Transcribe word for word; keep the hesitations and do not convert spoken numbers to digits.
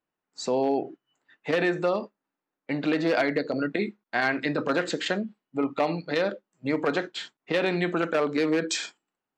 So here is the IntelliJ IDEA community, and in the project section will come here new project. Here in new project I'll give it